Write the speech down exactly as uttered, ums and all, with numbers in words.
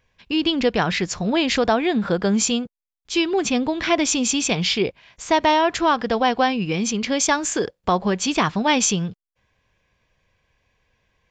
预定者表示从未收到任何更新。据目前公开的信息显示 ，Cybertruck 的外观与原型车相似，包括机甲风外形。